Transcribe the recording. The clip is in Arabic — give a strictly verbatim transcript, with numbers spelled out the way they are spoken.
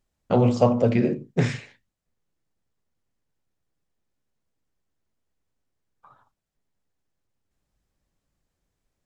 أول خبطة كده.